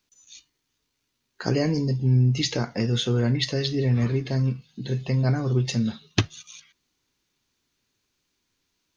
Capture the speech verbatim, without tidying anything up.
Kalean independentista edo soberanista ez diren herritarrengana hurbiltzen da.